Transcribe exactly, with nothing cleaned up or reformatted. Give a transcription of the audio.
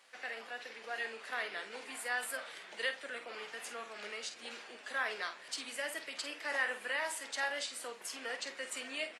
care a intrat în vigoare în Ucraina nu vizează drepturile comunităților românești din Ucraina, ci vizează pe cei care ar vrea să ceară și să obțină cetățenie